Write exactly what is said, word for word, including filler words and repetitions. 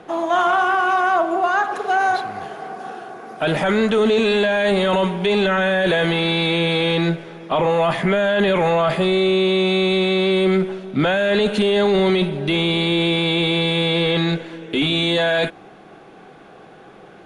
الله أكبر. الحمد لله رب العالمين الرحمن الرحيم مالك يوم الدين. إياك